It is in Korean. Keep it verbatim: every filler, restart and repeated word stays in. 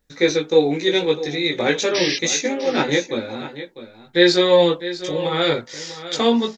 그래서 또 옮기는 것들이 말처럼 그렇게 쉬운 건 아닐 거야. 그래서 정말 처음부터